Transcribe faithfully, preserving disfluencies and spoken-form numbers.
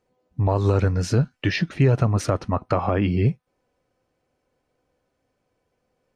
Mallarınızı düşük fiyata mı satmak daha iyi?